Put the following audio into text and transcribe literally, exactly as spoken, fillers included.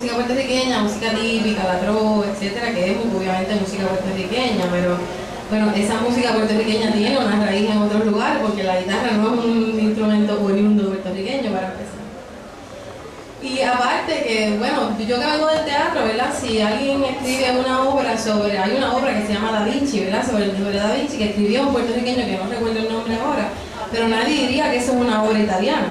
Música puertorriqueña, música típica, la trova, etcétera, que es obviamente música puertorriqueña, pero bueno, esa música puertorriqueña tiene una raíz en otros lugares, porque la guitarra no es un instrumento oriundo puertorriqueño para empezar. Y aparte que, bueno, yo que vengo del teatro, ¿verdad? Si alguien escribe una obra sobre, hay una obra que se llama Da Vinci, ¿verdad? Sobre el hijo de Da Vinci, que escribió un puertorriqueño que no recuerdo el nombre ahora, pero nadie diría que eso es una obra italiana.